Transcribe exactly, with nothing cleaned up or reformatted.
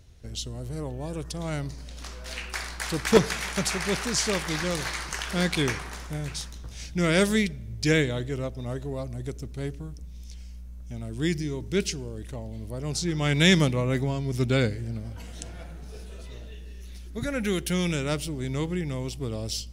So I've had a lot of time to put, to put this stuff together. Thank you. Thanks. You know, every day I get up and I go out and I get the paper and I read the obituary column. If I don't see my name on it, I go on with the day, you know. So, we're going to do a tune that absolutely nobody knows but us.